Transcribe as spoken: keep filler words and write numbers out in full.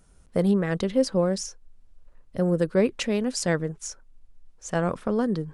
Then he mounted his horse, and with a great train of servants set out for London.